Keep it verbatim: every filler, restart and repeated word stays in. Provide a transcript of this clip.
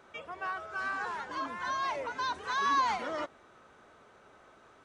Come outside! Come outside! Come outside!